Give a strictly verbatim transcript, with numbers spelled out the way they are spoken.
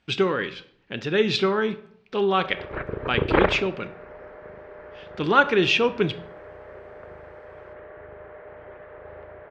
stories. And today's story, The Locket by Kate Chopin. The Locket is Chopin's